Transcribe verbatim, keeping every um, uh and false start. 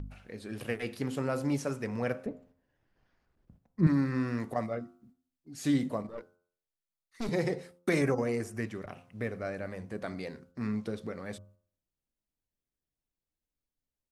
Es, el requiem son las misas de muerte. Mm, cuando hay- sí, cuando pero es de llorar, verdaderamente también. Mm, Entonces, bueno, eso.